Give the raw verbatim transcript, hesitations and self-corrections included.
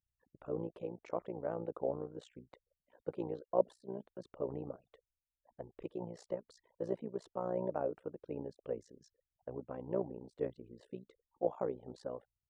The pony came trotting round the corner of the street, looking as obstinate as pony might, and picking his steps as if he were spying about for the cleanest places, and would by no means dirty his feet or hurry himself